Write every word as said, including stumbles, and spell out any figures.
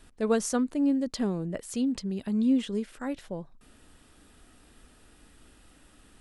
There was something in the tone that seemed to me unusually frightful.